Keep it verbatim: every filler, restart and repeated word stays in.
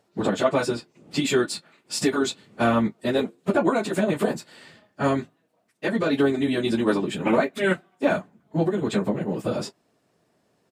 We're talking shot glasses, T-shirts, stickers, um, and then put that word out to your family and friends. Um, everybody during the new year needs a new resolution. Am I right? Yeah. Yeah. Well, we're going to go channel five with us.